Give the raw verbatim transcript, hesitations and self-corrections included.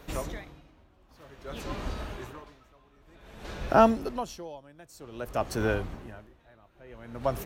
Um, not sure. I mean, that's sort of left up to the, you know, M R P. I mean, the one thing